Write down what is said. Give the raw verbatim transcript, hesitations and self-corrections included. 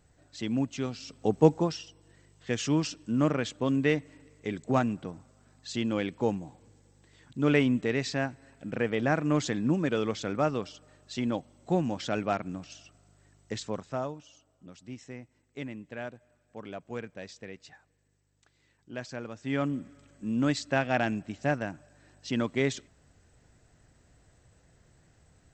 Si muchos o pocos, Jesús no responde el cuánto, sino el cómo. No le interesa revelarnos el número de los salvados, sino cómo salvarnos. Esforzaos, nos dice, en entrar por la puerta estrecha. La salvación no está garantizada, sino que es